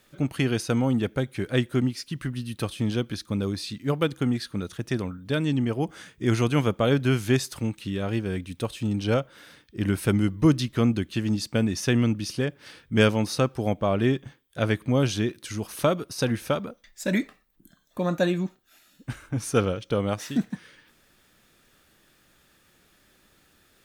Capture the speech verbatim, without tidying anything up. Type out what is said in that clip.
compris récemment, il n'y a pas que iComics qui publie du Tortue Ninja, puisqu'on a aussi Urban Comics qu'on a traité dans le dernier numéro. Et aujourd'hui, on va parler de Vestron qui arrive avec du Tortue Ninja et le fameux Body Count de Kevin Eastman et Simon Bisley. Mais avant de ça, pour en parler, avec moi, j'ai toujours Fab. Salut Fab. Salut. Comment allez-vous ? Ça va, je te remercie.